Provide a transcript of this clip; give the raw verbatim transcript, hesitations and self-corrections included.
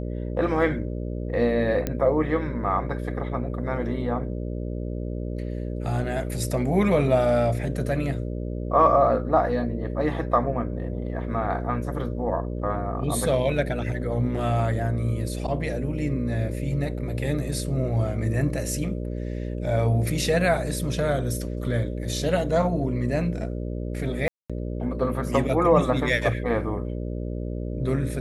المهم، آه، انت اول يوم عندك فكرة احنا ممكن نعمل ايه يعني؟ انا في اسطنبول ولا في حتة تانية؟ اه اه لا يعني في اي حتة عموما، يعني احنا هنسافر اسبوع بص فعندك. اقول لك على حاجة. هم يعني صحابي قالوا لي ان في هناك مكان اسمه ميدان تقسيم. آه، وفي شارع اسمه شارع الاستقلال. الشارع ده والميدان ده في الغالب هم دول في بيبقى اسطنبول كله ولا فين في سياح. تركيا دول؟ دول في